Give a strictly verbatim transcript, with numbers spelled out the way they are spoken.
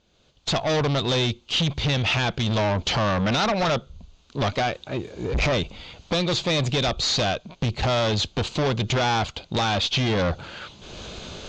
to ultimately keep him happy long term. And I don't want to look. I, I hey, Bengals fans get upset because before the draft last year,